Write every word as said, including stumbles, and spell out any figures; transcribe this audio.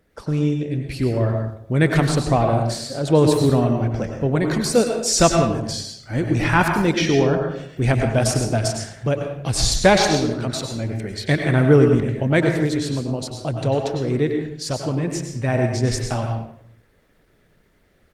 clean and pure when it comes to products as well as food on my plate. But when it comes to supplements, right, we have to make sure we have the best of the best, but especially when it comes to omega threes. And, and I really mean it. Omega threes are some of the most adulterated supplements that exist out